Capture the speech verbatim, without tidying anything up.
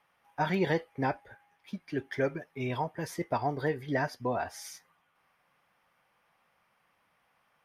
Harry Redknapp quitte le club et est remplacé par André Villas-Boas.